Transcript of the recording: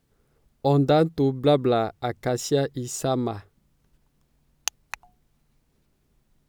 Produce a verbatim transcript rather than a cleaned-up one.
ondantu blabla akasia i sama.